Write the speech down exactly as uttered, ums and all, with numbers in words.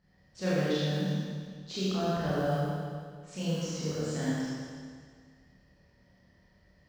Derision, cheek on pillow, seemed to assent.